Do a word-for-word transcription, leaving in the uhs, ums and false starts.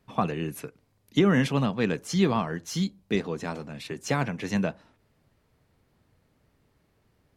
化的日子。也有人说呢，为了鸡娃而鸡，背后加的呢是家长之间的